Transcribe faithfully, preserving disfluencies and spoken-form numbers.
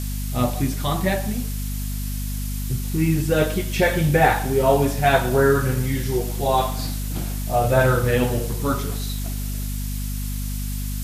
uh, please contact me. And please uh, keep checking back. We always have rare and unusual clocks uh, that are available for purchase.